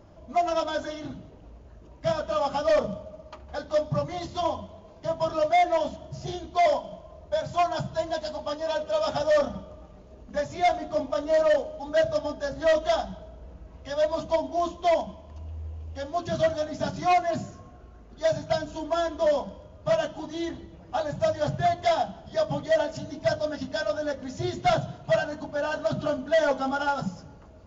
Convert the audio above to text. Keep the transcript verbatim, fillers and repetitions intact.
no nada más de ir cada trabajador, el compromiso que por lo menos cinco personas tengan que acompañar al trabajador. Decía mi compañero Humberto Montes de Oca que vemos con gusto que muchas organizaciones ya se están sumando para acudir al Estadio Azteca y apoyar al Sindicato Mexicano de Electricistas para recuperar nuestro empleo, camaradas.